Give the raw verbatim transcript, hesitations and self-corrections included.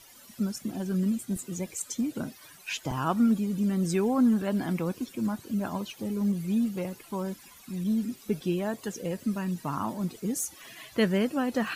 müssten also mindestens sechs Tiere sterben. Diese Dimensionen werden einem deutlich gemacht in der Ausstellung, wie wertvoll, wie begehrt das Elfenbein war und ist. Der weltweite